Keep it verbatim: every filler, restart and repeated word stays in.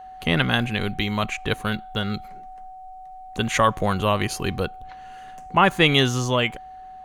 Can't imagine it would be much different than than Sharp Horns, obviously, but my thing is, is like,